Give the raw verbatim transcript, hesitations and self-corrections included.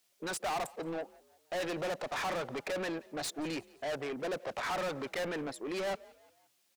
الناس تعرف انه هذه البلد تتحرك بكامل مسؤوليها، هذه البلد تتحرك بكامل مسؤوليها